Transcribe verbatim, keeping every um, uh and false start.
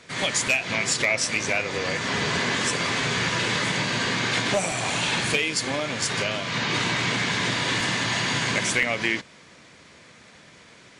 Once that monstrosity's out of the way. So, oh, phase one is done. Next thing I'll do